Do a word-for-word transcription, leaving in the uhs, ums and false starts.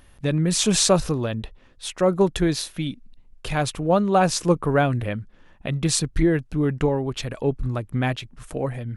Then Mister Sutherland struggled to his feet, cast one last look around him, and disappeared through a door which had opened like magic before him.